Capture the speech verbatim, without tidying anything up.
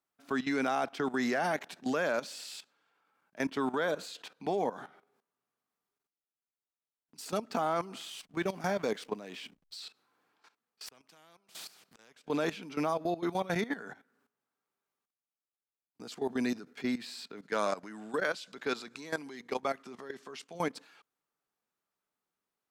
for you and I to react less and to rest more. Sometimes we don't have explanations. Sometimes the explanations are not what we want to hear. That's where we need the peace of God. We rest because, again, we go back to the very first points.